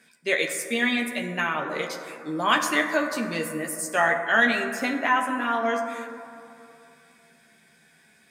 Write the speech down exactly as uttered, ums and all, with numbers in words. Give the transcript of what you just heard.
their experience and knowledge, launch their coaching business, start earning ten thousand dollars